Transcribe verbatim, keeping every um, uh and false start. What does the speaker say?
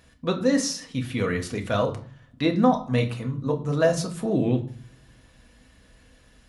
But this, he furiously felt, did not make him look the less a fool.